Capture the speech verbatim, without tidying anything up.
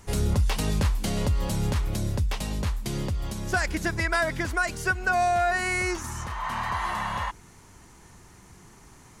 Circuit of the Americas, make some noise!